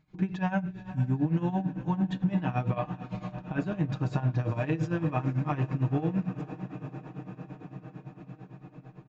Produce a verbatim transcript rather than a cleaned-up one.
Jupiter, Juno und Minerva. Also interessanterweise waren im alten Rom